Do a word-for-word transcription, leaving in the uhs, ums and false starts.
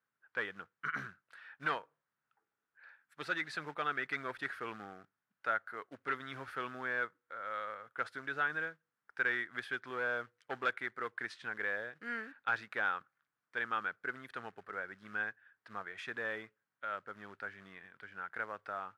To je jedno. No, v podstatě, když jsem koukal na making of těch filmů, tak u prvního filmu je uh, costume designer, který vysvětluje obleky pro Christiana Greje mm. a říká, tady máme první, v tom ho poprvé vidíme, tmavě šedej, uh, pevně utažený, utažená kravata,